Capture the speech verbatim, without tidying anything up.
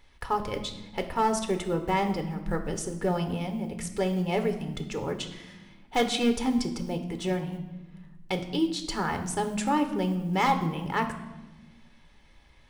Cottage had caused her to abandon her purpose of going in and explaining everything to George, had she attempted to make the journey, and each time some trifling, maddening act